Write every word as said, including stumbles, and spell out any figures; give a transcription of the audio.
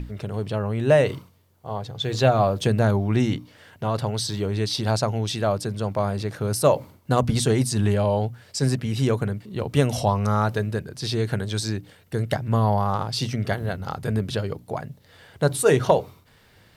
你可能会比较容易累啊，想睡觉、倦怠无力，然后同时有一些其他上呼吸道的症状，包含一些咳嗽，然后鼻水一直流，甚至鼻涕有可能有变黄啊等等的，这些可能就是跟感冒啊、细菌感染啊等等比较有关。那最后